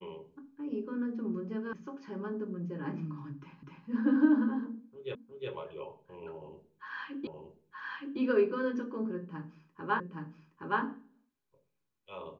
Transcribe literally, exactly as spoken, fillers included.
어, 아, 이거는 좀 문제가 썩 잘 만든 문제는 아닌 것 같아. 그러게, 그러게 말이야. 어, 어, 이거, 이거는 조금 그렇다. 봐봐. 봐봐. 야,